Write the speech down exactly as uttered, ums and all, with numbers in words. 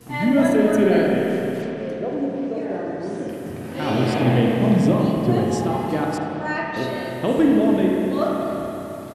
U S A Today. Alice gave a thumbs up to a stopgap, helping lawmakers.